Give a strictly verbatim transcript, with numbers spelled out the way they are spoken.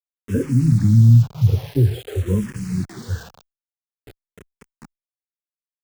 Let me be the first to welcome you to earth.